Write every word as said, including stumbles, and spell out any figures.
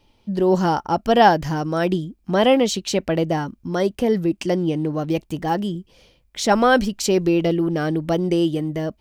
ದ್ರೋಹ ಅಪರಾಧ ಮಾಡಿ ಮರಣಶಿಕ್ಷೆ ಪಡೆದ ಮೈಖೇಲ್ ವಿಟ್ಲನ್ ಎನ್ನುವ ವ್ಯಕ್ತಿಗಾಗಿ ಕ್ಷಮಾಭಿಕ್ಷೆ ಬೇಡಲು ನಾನು ಬಂದೆ ಎಂದ